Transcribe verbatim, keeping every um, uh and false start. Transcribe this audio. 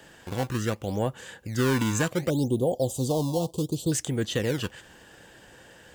Grand plaisir pour moi de les accompagner dedans en faisant moi quelque chose qui me challenge.